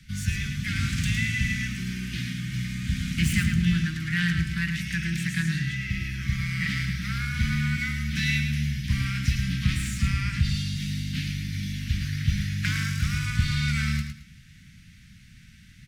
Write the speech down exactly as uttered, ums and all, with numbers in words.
E se arruma namorado e para de ficar dando sacanagem.